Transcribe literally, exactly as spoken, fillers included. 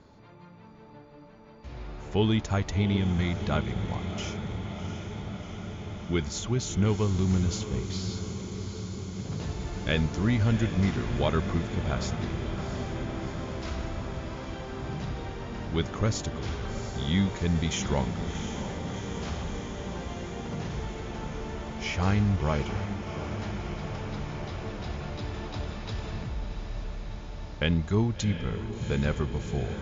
Fully titanium-made diving watch with Swiss Nova luminous face and three hundred meter waterproof capacity. With Crestical, you can be stronger. Shine brighter. And go deeper than ever before.